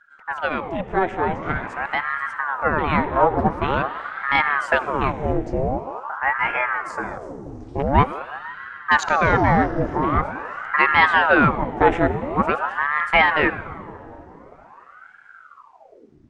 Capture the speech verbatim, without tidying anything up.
Pressure.